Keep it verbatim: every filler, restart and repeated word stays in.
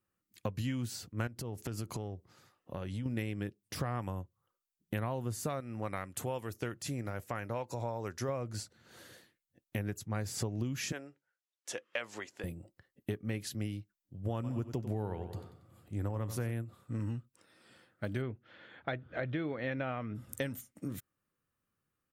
abuse, mental, physical, uh, you name it, trauma. And all of a sudden, when I'm twelve or thirteen, I find alcohol or drugs, and it's my solution to everything. It makes me one, one with, with the, the world. world. You know what I'm saying? Mm-hmm. I do. I I do. And um and f-